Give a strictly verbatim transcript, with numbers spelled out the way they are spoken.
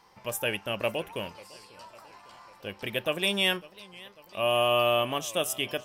поставить на обработку. Так, приготовление. Манштатские котлеты.